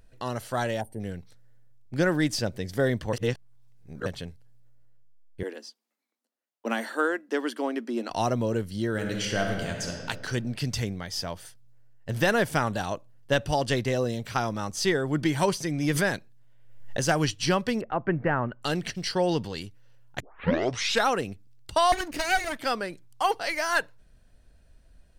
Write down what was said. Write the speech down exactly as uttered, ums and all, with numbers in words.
on a Friday afternoon. I'm going to read something. It's very important. Attention. Here it is. When I heard there was going to be an automotive year-end extravaganza, I couldn't contain myself. And then I found out that Paul J. Daly and Kyle Mountsier would be hosting the event. As I was jumping up and down uncontrollably, I kept shouting, Paul and Kyle are coming! Oh my God!